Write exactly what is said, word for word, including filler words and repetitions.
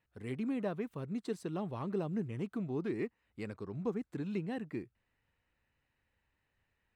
ரெடிமேடாவே furnitures எல்லாம் வாங்கலாம்னு நினைக்கும் போது எனக்கு ரொம்பவே த்ரில்லிங்கா இருக்கு.